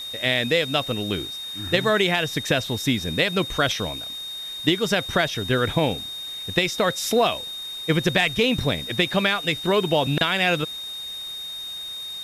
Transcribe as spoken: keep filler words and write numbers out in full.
and they have nothing to lose. Mm-hmm. They've already had a successful season. They have no pressure on them. The Eagles have pressure. They're at home. If they start slow, if it's a bad game plan, if they come out and they throw the ball nine out of the